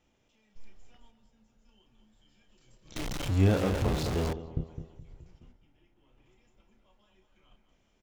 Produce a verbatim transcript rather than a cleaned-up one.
Я опоздал.